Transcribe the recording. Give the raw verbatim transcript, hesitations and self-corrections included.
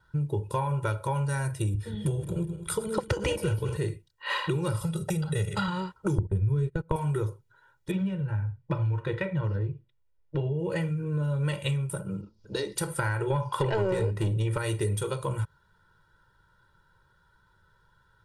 của con và con ra thì Ừm. bố cũng không Không tự tin. biết là có thể đúng rồi, không tự tin để Ờ. đủ để nuôi các con được. Tuy nhiên là bằng một cái cách nào đấy, bố em, ơ, mẹ em vẫn đấy chắp vá, đúng không? Không có Ừ. tiền thì đi vay tiền cho các con học.